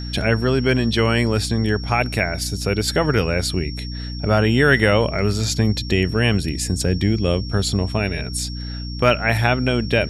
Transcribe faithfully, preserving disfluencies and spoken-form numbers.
I've really been enjoying listening to your podcast since I discovered it last week. About a year ago, I was listening to Dave Ramsey since I do love personal finance. But I have no debt